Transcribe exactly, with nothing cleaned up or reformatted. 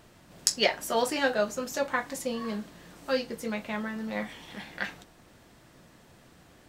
yeah, so we'll see how it goes. I'm still practicing, and oh, you can see my camera in the mirror.